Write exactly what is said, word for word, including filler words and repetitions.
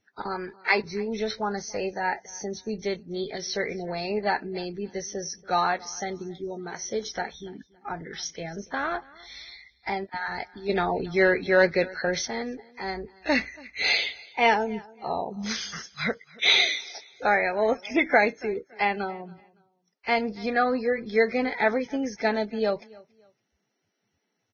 Um, I do just want to say that since we did meet a certain way, that maybe this is God sending you a message that He understands that, and that, you know, you're you're a good person, and and oh, sorry, sorry, I'm almost gonna cry too, and um, and you know, you're you're gonna everything's gonna be okay.